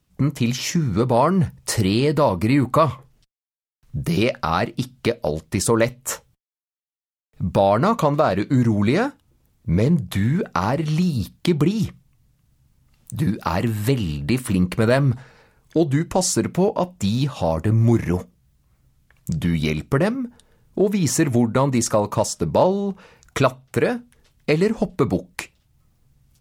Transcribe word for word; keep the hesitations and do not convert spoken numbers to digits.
til tjue barn tre dager i uka. Det er ikke alltid så lett. Barna kan være urolige, men du er like blid. Du er veldig flink med dem, og du passer på at de har det moro. Du hjelper dem, og viser hvordan de skal kaste ball, klatre eller hoppe bukk.